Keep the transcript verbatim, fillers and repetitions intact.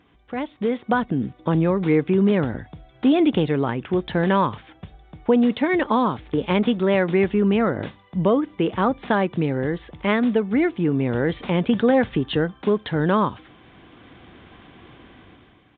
Press this button on your rearview mirror. The indicator light will turn off. When you turn off the anti-glare rearview mirror, both the outside mirrors and the rearview mirror's anti-glare feature will turn off.